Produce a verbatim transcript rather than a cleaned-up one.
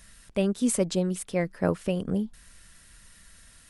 Thank you, said Jimmy Scarecrow faintly.